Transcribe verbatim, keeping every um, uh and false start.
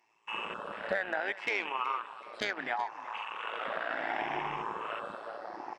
这能进吗？进不了。